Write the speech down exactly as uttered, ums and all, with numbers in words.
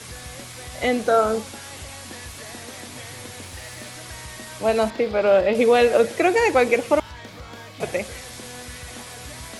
Entonces, bueno, sí, pero es igual, creo que de cualquier forma.